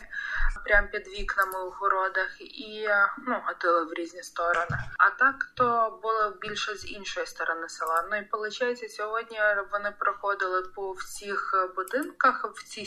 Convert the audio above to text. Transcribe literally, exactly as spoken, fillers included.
прямо під вікнами у городах і, ну, гатили в різні сторони. А так, то було більше з іншої сторони села. Ну і, виходить, сьогодні вони проходили по всіх будинках в цій